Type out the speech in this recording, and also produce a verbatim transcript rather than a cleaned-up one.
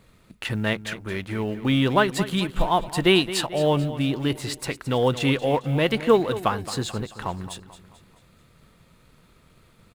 Connect Radio. We like to keep up to date on the latest technology or medical advances when it comes